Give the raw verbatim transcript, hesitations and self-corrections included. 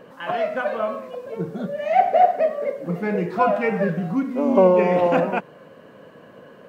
Avec sa pomme. On fait des croquettes, des bigoudis. Oh.